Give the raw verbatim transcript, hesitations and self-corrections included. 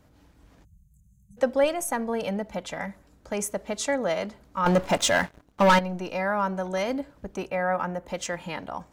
The blade assembly in the pitcher, place the pitcher lid on the pitcher, aligning the arrow on the lid with the arrow on the pitcher handle.